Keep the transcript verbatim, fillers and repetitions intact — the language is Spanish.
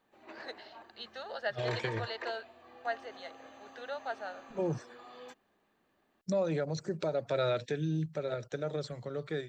¿Y tú? O sea, si no tienes Ok. boleto, ¿cuál sería? ¿Futuro o pasado? Uf. No, digamos que para, para darte el, para darte la razón con lo que